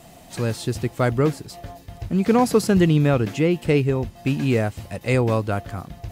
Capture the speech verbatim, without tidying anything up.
slash cystic fibrosis. And you can also send an email to j cahill bef at A O L dot com.